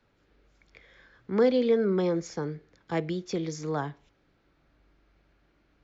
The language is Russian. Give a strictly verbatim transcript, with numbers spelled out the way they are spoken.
мэрилин мэнсон обитель зла